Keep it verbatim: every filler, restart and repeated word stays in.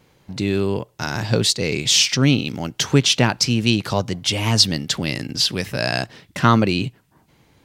do uh, host a stream on twitch dot t v called the Jasmine Twins with a comedy